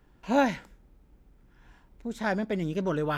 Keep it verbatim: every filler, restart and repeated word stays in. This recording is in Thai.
เฮ้ยผู้ชายไม่เป็นอย่างนี้กันหมดเลยวะ